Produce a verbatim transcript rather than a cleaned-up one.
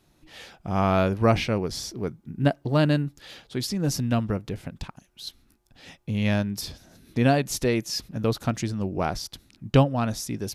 Uh, Russia was with Lenin. So we've seen this a number of different times. And the United States and those countries in the West don't want to see this